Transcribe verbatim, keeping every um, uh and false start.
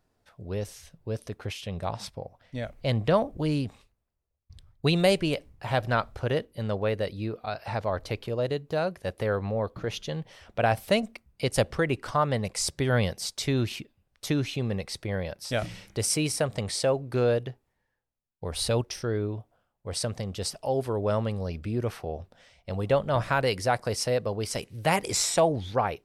with with the Christian gospel. Yeah. And don't we, we maybe have not put it in the way that you uh, have articulated, Doug, that they're more Christian, but I think it's a pretty common experience to, to human experience, yeah. to see something so good or so true or something just overwhelmingly beautiful, and we don't know how to exactly say it, but we say, that is so right.